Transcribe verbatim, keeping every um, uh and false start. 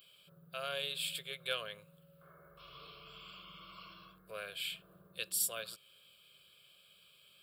I should get going. Flash. It slices.